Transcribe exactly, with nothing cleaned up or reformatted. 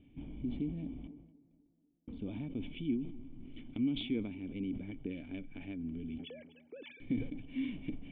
You see that? So I have a few. I'm not sure if I have any back there. I, I haven't really checked.